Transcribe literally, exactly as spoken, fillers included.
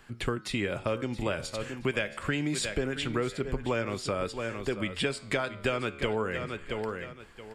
tortilla, hug and blessed, with that creamy spinach and roasted poblano sauce that we just got done adoring.